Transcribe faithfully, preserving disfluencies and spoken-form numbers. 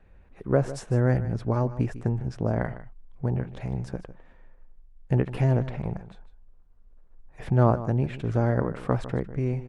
It rests therein as wild beast in his lair. Wind attains it, and it can attain it. If not, then each desire would frustrate be.